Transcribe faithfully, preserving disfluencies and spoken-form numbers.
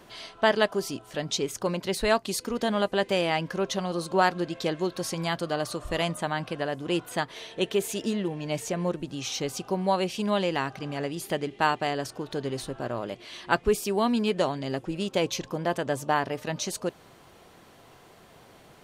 Parla così Francesco, mentre i suoi occhi scrutano la platea, incrociano lo sguardo di chi ha il volto segnato dalla sofferenza ma anche dalla durezza e che si illumina e si ammorbidisce, si commuove fino alle lacrime alla vista del Papa e all'ascolto delle sue parole. A questi uomini e donne, la cui vita è circondata da sbarre, Francesco